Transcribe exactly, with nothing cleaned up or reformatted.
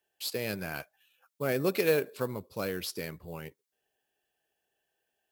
understand that. When I look at it from a player standpoint,